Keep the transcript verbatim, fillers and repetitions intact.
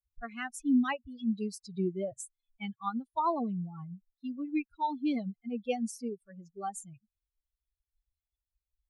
Perhaps he might be induced to do this, and on the following one, he would recall him and again sue for his blessing.